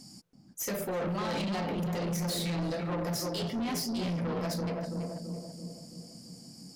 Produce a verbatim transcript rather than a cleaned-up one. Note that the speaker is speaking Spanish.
Se forma en la cristalización de rocas ígneas y en rocas